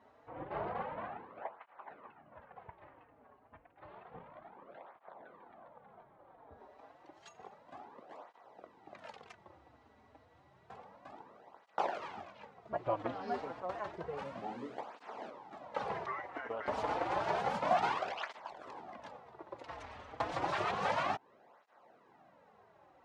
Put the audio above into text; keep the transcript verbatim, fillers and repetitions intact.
Microphone activated.